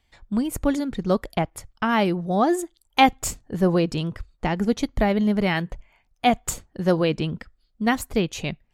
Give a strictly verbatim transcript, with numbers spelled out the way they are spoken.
мы используем предлог at. I was at the wedding. Так звучит правильный вариант. At the wedding. На встрече.